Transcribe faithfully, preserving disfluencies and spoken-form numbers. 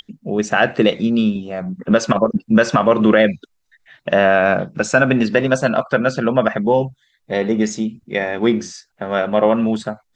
وساعات تلاقيني بسمع برضه بسمع برضه راب. آه بس انا بالنسبه لي مثلا اكتر ناس اللي هم بحبهم، آه ليجاسي، آه ويجز، آه مروان موسى.